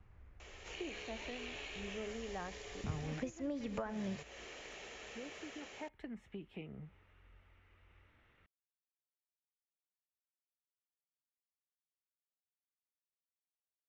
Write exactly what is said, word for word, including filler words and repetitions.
Yes, I think you really like to. It's me, Bonnie. This is your captain speaking.